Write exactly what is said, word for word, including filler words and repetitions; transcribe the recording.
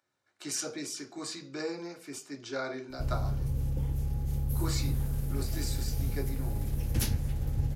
che sapesse così bene festeggiare il Natale. Così lo stesso si dica di noi.